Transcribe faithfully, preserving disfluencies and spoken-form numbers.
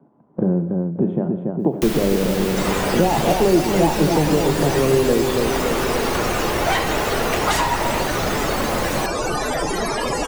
Uh, uh, dus ja, dus ja, tof dat jij... Uh, ja, echt leuk. Ja, ik vond het wel heel leuk.